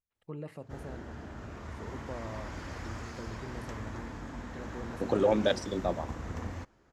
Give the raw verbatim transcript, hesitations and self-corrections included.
تكون لفت مثلا في اوروبا، الدولتين مثلا دول، الثلاث دول مثلا. وكلهم دارسين طبعا.